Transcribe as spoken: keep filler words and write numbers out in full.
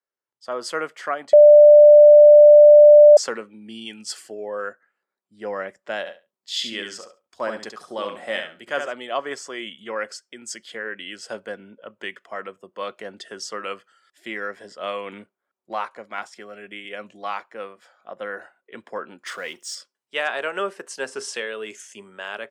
So I was sort of trying to sort of means for Yorick that she is planning to clone him. Because, I mean, obviously Yorick's insecurities have been a big part of the book, and his sort of fear of his own lack of masculinity and lack of other important traits. Yeah, I don't know if it's necessarily thematic